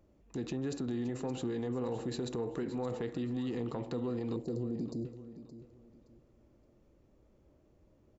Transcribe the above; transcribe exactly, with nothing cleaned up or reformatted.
The changes to the uniforms will enable our officers to operate more effectively and comfortable in local humidity.